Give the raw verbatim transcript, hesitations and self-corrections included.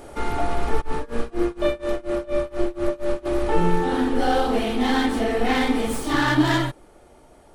I'm going under and this time I